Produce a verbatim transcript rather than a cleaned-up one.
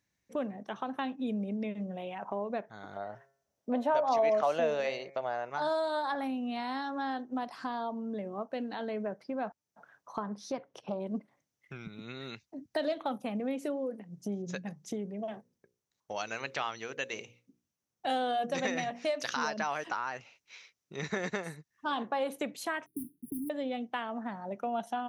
ญี่ปุ่นจะค่อนข้างอินนิดนึงอะไรเงี้ยเพราะว่าแบบมันชอบเอาชีวิตเขาเลยประมาณนั้นมั้ยเอออะไรเงี้ยมามาทำหรือว่าเป็นอะไรแบบที่แบบความเครียดแค้นอืมแต่เรื่องความแค้นนี่ไม่สู้หนังจีนหนังจีนนี่แบบโหอันนั้นมันจอมยุทธอ่ะดิเออจะเป็นแนวเทพจะฆ่าเจ้าให้ตายผ่านไปสิบชาติก็จะยังตามหาแล้วก็มาฆ่า